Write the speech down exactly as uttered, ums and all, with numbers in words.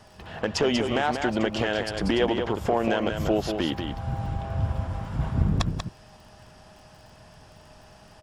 until you've mastered the mechanics to be able to perform them at full speed.